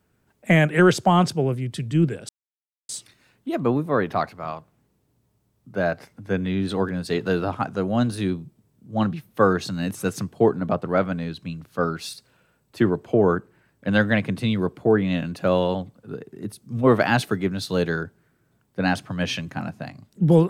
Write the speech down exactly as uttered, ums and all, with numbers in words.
and irresponsible of you to do this. Yeah, but we've already talked about that the news organization, the, the the ones who want to be first, and it's that's important about the revenues being first to report, and they're going to continue reporting it until it's more of ask forgiveness later than ask permission kind of thing. Well,